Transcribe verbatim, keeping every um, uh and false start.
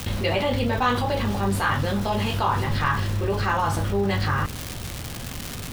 เดี๋ยวให้ทางทีมแม่บ้านเข้าไปทำความสะอาดเบื้องต้นให้ก่อนนะคะคุณลูกค้ารอสักครู่นะคะ